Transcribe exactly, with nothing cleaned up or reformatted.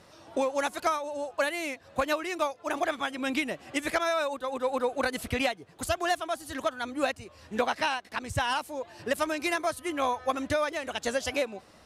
unafika nani kwenye ulingo unamkuta mpambanaji mwingine. Hivi kama wewe utajifikiriaje? Kwa sababu refa ambao sisi tulikuwa tunamjua eti ndo kakaa kamisa, alafu refa mwingine ambao sijui ndo wamemtoa wenyewe ndo kachezesha game.